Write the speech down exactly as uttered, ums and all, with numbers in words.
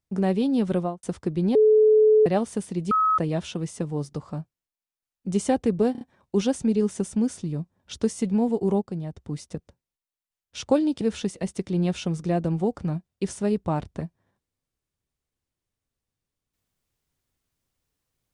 мгновение врывался в кабинет, парялся среди стоявшегося воздуха. Десятый Б уже смирился с мыслью, что с седьмого урока не отпустят. Школьники, вившись остекленевшим взглядом в окна и в свои парты,